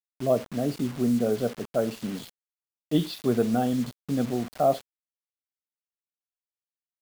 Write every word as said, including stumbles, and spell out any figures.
like native Windows applications, each with a named pinnable task